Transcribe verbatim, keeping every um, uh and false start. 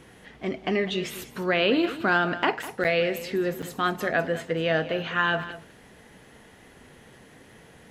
an energy spray from X Sprays, who is the sponsor of this video. They have